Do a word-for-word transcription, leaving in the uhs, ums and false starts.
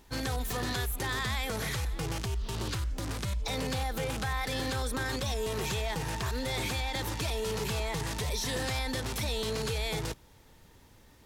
Known for my style, and everybody knows my name here. I'm the head of game here, pleasure and the pain, yeah.